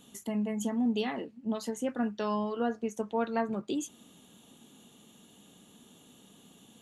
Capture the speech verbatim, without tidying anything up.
es tendencia mundial. No sé si de pronto lo has visto por las noticias.